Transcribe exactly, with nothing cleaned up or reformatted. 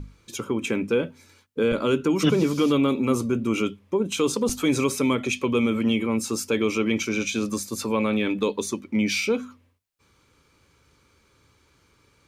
trochę ucięty, ale to łóżko nie wygląda na, na zbyt duże. Powiedz, czy osoba z twoim wzrostem ma jakieś problemy wynikające z tego, że większość rzeczy jest dostosowana, nie wiem, do osób niższych?